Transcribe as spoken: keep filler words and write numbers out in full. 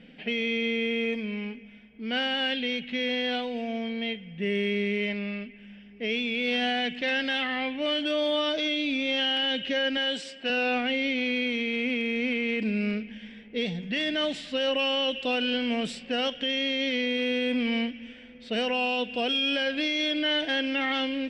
مالك يوم الدين إياك نعبد وإياك نستعين اهدنا الصراط المستقيم صراط الذين أنعمت